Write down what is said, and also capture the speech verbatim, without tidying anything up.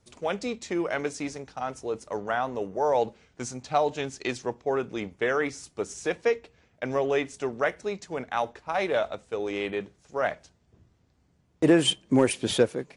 twenty-two embassies and consulates around the world. This intelligence is reportedly very specific and relates directly to an Al-Qaeda-affiliated threat. It is more specific.